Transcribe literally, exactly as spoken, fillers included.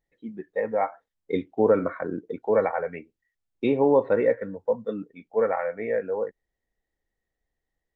اكيد بتتابع الكوره المحل الكوره العالميه. ايه هو فريقك المفضل الكوره العالميه اللي هو